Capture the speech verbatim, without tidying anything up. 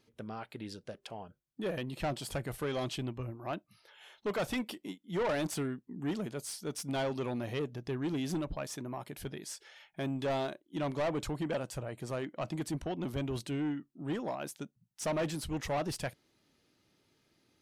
the market is at that time. Yeah, and you can't just take a free lunch in the boom, right? Look, I think your answer really, that's that's nailed it on the head, that there really isn't a place in the market for this. And, uh, you know, I'm glad we're talking about it today because I, I think it's important that vendors do realise that some agents will try this tactic.